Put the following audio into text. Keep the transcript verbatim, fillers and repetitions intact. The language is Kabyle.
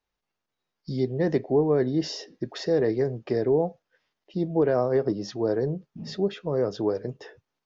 Yenna deg wawal-is deg usarag aneggaru: "Timura i ɣ-yezwaren, s wacu i ɣ-zwarent?"